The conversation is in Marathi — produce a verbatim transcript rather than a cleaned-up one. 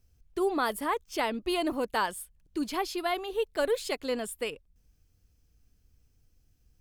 तू माझा चॅम्पियन होतास! तुझ्याशिवाय मी हे करूच शकले नसते.